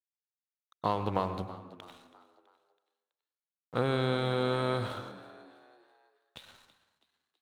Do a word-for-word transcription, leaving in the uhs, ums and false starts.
Aldım aldım. Ee,